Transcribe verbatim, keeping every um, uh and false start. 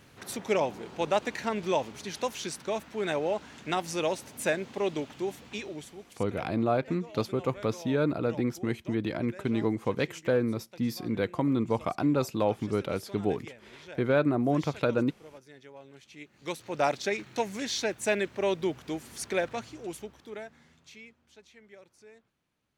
cukrowy, podatek handlowy. Przecież to wszystko wpłynęło na wzrost cen produktów i usług. Folge einleiten. Das wird doch passieren. Allerdings möchten wir die Ankündigung vorwegstellen, dass dies in der kommenden Woche anders laufen wird als gewohnt. Wir werden am Montag leider nicht działalności gospodarczej, to wyższe ceny produktów w sklepach i usług, które ci przedsiębiorcy